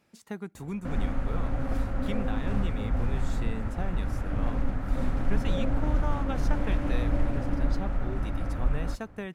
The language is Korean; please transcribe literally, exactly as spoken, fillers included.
해시태그 두근두근이었고요. 김나연님이 보내주신 사연이었어요. 그래서 이 코너가 시작될 때 오늘 사전 샵 오디디 전에 시작될